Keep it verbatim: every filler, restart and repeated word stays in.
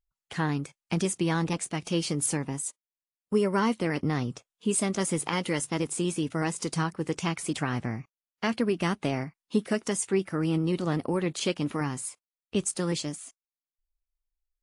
kind, and his beyond expectations service. We arrived there at night. He sent us his address that it's easy for us to talk with the taxi driver. After we got there, he cooked us free Korean noodle and ordered chicken for us. It's delicious.